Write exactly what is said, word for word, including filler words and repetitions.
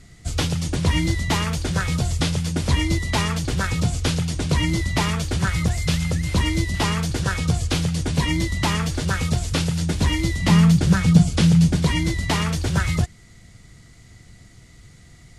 Three bad mice. Three bad mice. Three bad mice. Three bad mice. Three bad mice. Three bad mice. Three bad mice.